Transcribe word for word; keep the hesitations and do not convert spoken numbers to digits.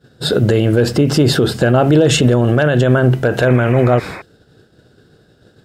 de investiții sustenabile și de un management pe termen lung al